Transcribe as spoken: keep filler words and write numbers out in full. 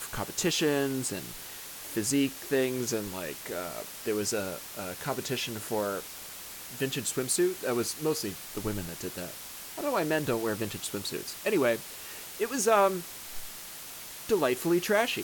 competitions and physique things, and like uh, there was a, a competition for vintage swimsuit. That was mostly the women that did that. I don't know why men don't wear vintage swimsuits. Anyway, it was um, delightfully trashy.